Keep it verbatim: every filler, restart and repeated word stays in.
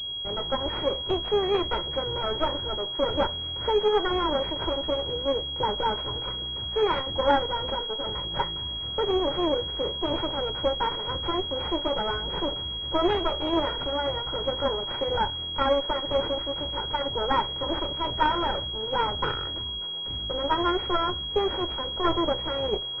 的公式一去日本就没有任何的作用，甚至会被认为是千篇一律、老调重弹，自然国外的观众不会买账。不仅仅是如此，电视台也缺乏想要征服世界的狼性，国内的一亿两千万人口就够我吃了，花预算费心思去挑战国外，风险太高了，不要吧。我们刚刚说电视台过度的参与